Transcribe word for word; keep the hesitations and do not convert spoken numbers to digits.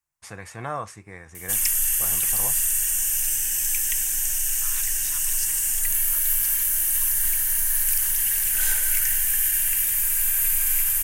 seleccionado, así que si querés puedes empezar vos.